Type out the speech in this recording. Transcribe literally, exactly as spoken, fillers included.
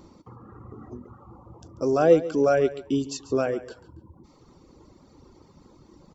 Like, like, it, like.